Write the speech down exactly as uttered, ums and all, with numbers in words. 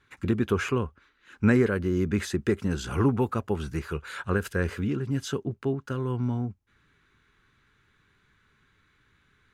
Kdyby to šlo, nejraději bych si pěkně zhluboka povzdychl, ale v té chvíli něco upoutalo mou